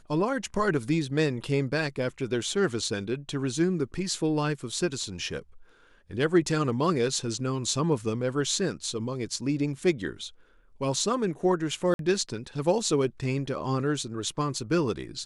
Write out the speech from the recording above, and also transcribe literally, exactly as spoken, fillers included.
A large part of these men came back after their service ended to resume the peaceful life of citizenship, and every town among us has known some of them ever since among its leading figures, while some in quarters far distant have also attained to honors and responsibilities